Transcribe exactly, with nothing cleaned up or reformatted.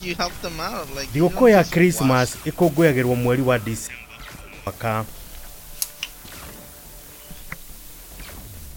You help them out. Like, Dioko ya Christmas ikogoyagerwa mweri wa December. Paka